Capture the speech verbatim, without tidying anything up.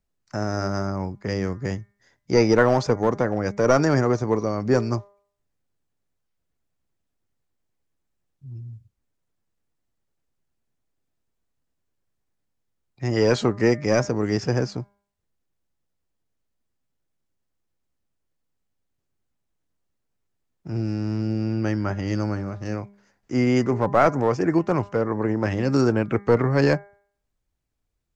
Ah, ok, ok. Y Akira cómo se porta, como ya está grande, imagino que se porta más bien, ¿no? Mm. ¿Y eso qué? ¿Qué hace? ¿Por qué dices eso? Mm, me imagino, me imagino. ¿Y tu papá, tu papá sí le gustan los perros? Porque imagínate tener tres perros allá.